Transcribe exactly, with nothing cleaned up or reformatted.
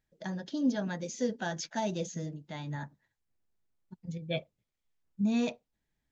あの、近所までスーパー近いです、みたいな感じで。ね。